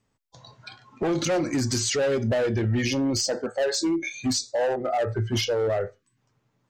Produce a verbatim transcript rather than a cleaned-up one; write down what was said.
Ultron is destroyed by the Vision sacrificing his own artificial life.